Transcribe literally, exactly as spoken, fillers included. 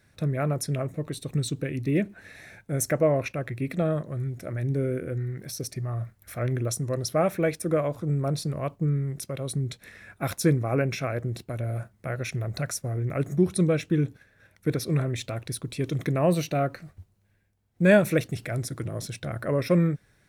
haben, ja, Nationalpark ist doch eine super Idee. Es gab aber auch starke Gegner und am Ende ähm, ist das Thema fallen gelassen worden. Es war vielleicht sogar auch in manchen Orten zweitausendachtzehn wahlentscheidend bei der bayerischen Landtagswahl. In Altenbuch zum Beispiel wird das unheimlich stark diskutiert und genauso stark, naja, vielleicht nicht ganz so genauso stark, aber schon